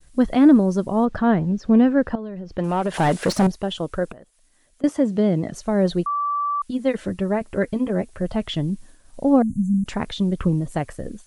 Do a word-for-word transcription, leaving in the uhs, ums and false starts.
With animals of all kinds, whenever color has been modified for some special purpose, this has been, as far as we can, either for direct or indirect protection, or attraction between the sexes.